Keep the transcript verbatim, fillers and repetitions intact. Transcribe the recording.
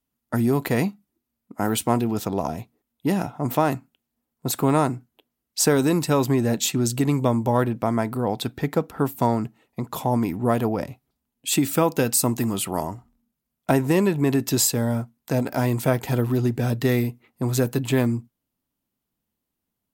"Are you okay?" I responded with a lie. "Yeah, I'm fine. What's going on?" Sarah then tells me that she was getting bombarded by my girl to pick up her phone and call me right away. She felt that something was wrong. I then admitted to Sarah that I in fact had a really bad day and was at the gym.